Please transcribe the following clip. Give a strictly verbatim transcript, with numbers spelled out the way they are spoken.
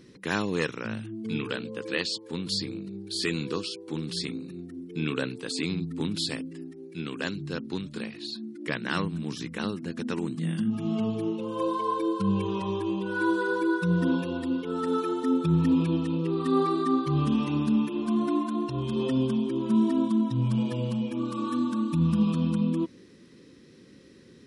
K O R noranta-tres punt cinc, cent dos punt cinc, noranta-cinc punt set, noranta punt tres. Canal Musical de Catalunya.